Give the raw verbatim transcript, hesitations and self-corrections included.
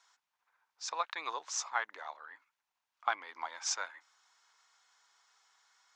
Selecting a little side gallery, I made my essay.